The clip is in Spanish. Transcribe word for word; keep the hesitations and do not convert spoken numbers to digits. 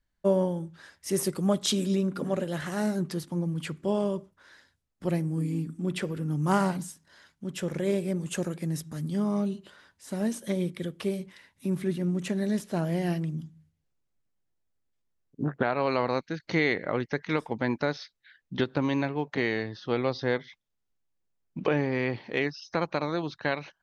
O si estoy como chilling, como relajada, entonces pongo mucho pop, por ahí muy, mucho Bruno Mars, mucho reggae, mucho rock en español, ¿sabes? Eh, creo que influye mucho en el estado de ánimo. Claro, la verdad es que ahorita que lo comentas, yo también algo que suelo hacer eh, es tratar de buscar